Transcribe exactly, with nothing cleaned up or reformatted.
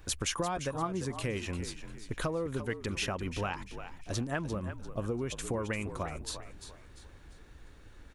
It's prescribed that on these occasions, the color of the victim shall be black, as an emblem of the wished-for rain clouds.